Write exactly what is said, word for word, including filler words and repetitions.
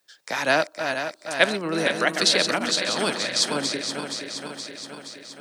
Got up, got up, got up. I haven't even really had breakfast yet, but I'm just going. I just want to get